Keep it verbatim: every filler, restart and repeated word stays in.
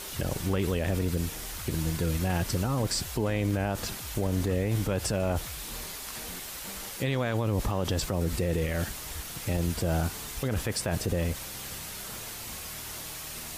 you know, lately I haven't even even been doing that, and I'll explain that one day. But uh, anyway, I want to apologize for all the dead air, and uh, we're gonna fix that today.